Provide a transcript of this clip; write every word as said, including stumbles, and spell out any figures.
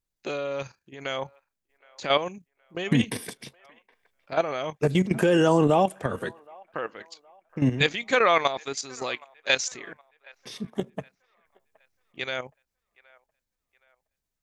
the, you know, tone, maybe? I don't know. If you can cut it on and off, perfect. Perfect. Mm-hmm. If you cut it on and off, this is like S tier. You know?